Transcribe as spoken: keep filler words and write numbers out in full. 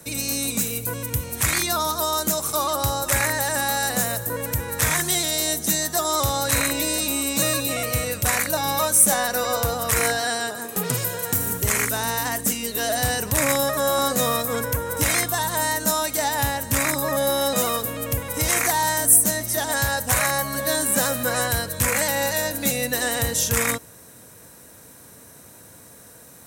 خیال و خوابه همه جدایی ولا سرابه دل برتی غربون تی بلا گردون تی دست چپ حلق زمت توی مینشون